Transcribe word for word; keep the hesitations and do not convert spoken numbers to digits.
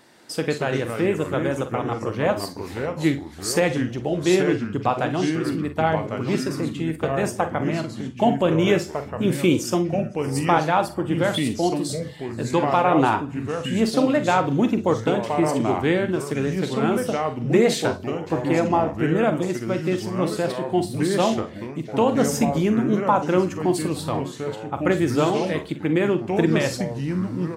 A Secretaria fez, através da Paraná Projetos, de sede de bombeiros, de batalhão de polícia militar, de polícia científica, destacamentos, companhias, enfim, são espalhados por diversos pontos do Paraná. E isso é um legado muito importante que este governo, a Secretaria de Segurança, deixa, porque é uma primeira vez que vai ter esse processo de construção e todas seguindo um padrão de construção. A previsão é que primeiro trimestre